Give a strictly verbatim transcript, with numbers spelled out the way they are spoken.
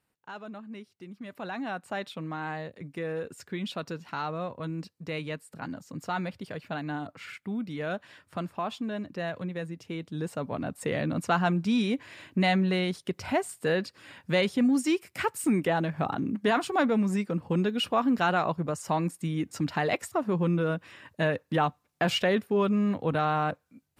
aber noch nicht, den ich mir vor langer Zeit schon mal gescreenshottet habe und der jetzt dran ist. Und zwar möchte ich euch von einer Studie von Forschenden der Universität Lissabon erzählen. Und zwar haben die nämlich getestet, welche Musik Katzen gerne hören. Wir haben schon mal über Musik und Hunde gesprochen, gerade auch über Songs, die zum Teil extra für Hunde äh, ja erstellt wurden oder